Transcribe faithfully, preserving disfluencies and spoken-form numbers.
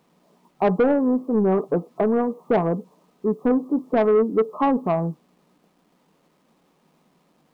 A variation note of emerald salad replaced the celery with cauliflower.